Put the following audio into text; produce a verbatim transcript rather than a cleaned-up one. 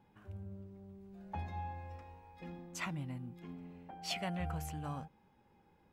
참외는 시간을 거슬러